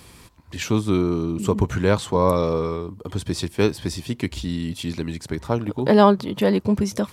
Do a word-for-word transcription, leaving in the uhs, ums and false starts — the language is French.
des choses euh, soit populaires, soit euh, un peu spécifi- spécifiques qui utilisent la musique spectrale, du coup. Alors, tu, tu as les compositeurs